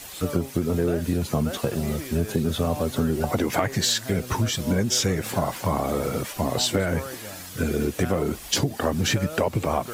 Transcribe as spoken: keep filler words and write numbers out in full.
Så du begynder at lave alle de her stammetræninger og de her ting, og så arbejder sådan lidt. Og det er jo faktisk uh, pudsigt en anden sag fra, fra, uh, fra Sverige. Uh, det var to, der nu siger vi dobbeltarm.